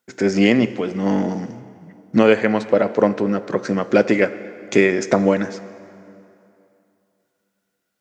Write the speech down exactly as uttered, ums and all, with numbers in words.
estés bien y pues no, no dejemos para pronto una próxima plática, que están buenas.